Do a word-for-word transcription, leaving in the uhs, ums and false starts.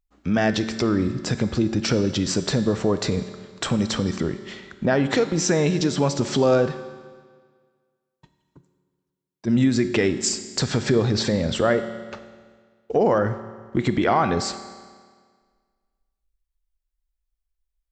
Magic three to complete the trilogy, September fourteenth, twenty twenty-three. Now you could be saying he just wants to flood the music gates to fulfill his fans, right? Or we could be honest.